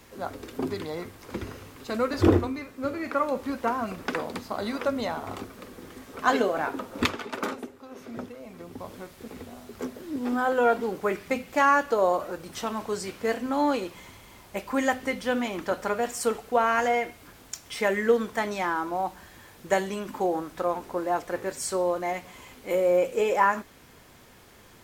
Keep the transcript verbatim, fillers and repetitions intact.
No, dei miei... Cioè non, riesco, non, mi, non mi ritrovo più tanto, so, aiutami a... Allora... Cosa, cosa si intende un po' per peccato? Allora dunque, il peccato, diciamo così, per noi è quell'atteggiamento attraverso il quale ci allontaniamo dall'incontro con le altre persone eh, e anche